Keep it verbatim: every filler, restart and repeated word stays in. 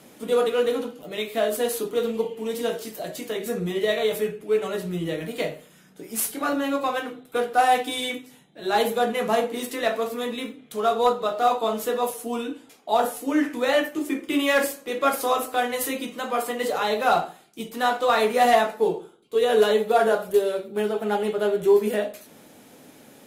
Video particular देखो तो मेरे ख्याल से सुप्रिया तुमको पूरी चीज अच्छी अच्छी तरीके से मिल जाएगा या फिर पूरे नॉलेज मिल जाएगा, ठीक है। तो इसके बाद मेरे को कमेंट करता है कि लाइफ गार्ड ने भाई प्लीज टेल अप्रोक्सीमेटली थोड़ा बहुत बताओ कॉन्सेप्ट ऑफ फुल और full twelve to fifteen years paper solve करने से कितना परसेंटेज आएगा, इतना तो आइडिया है आपको। तो यार लाइफ गार्ड, मेरे तो आपका नाम नहीं पता, जो भी है